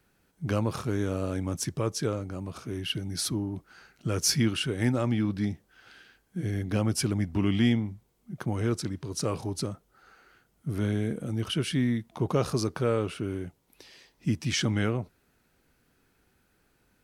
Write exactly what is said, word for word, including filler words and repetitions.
גם אחרי האמנציפציה, גם אחרי שניסו להצהיר שאין עם יהודי, גם אצל המתבוללים, כמו הרצל, היא פרצה החוצה. ואני חושב שהיא כל כך חזקה שהיא תישמר.